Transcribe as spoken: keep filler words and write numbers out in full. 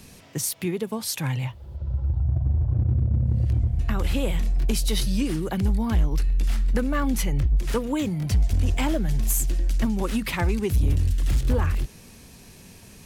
the spirit of Australia. Out here, it's just you and the wild, the mountain, the wind, the elements, and what you carry with you. Black